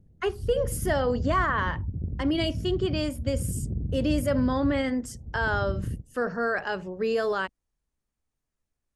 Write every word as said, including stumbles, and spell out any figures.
I think so. Yeah. I mean, I think it is this, it is a moment of, for her, of realizing